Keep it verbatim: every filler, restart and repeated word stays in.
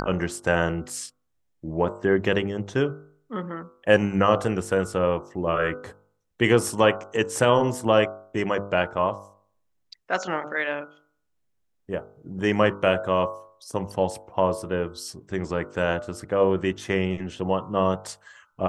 understand what they're getting into. Mm-hmm. And not in the sense of like, because like it sounds like they might back off. That's what I'm afraid of. Yeah, they might back off some false positives, things like that. It's like, oh, they changed and whatnot.